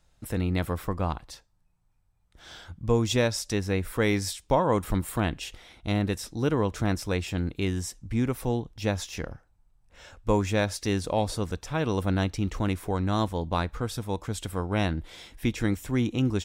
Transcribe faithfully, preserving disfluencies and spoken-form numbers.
something he never forgot. Beau geste is a phrase borrowed from French, and its literal translation is beautiful gesture. Beau geste is also the title of a nineteen twenty-four novel by Percival Christopher Wren, featuring three English